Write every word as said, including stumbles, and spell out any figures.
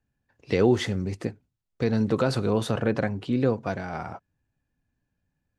le huyen, ¿viste? Pero en tu caso, que vos sos re tranquilo para,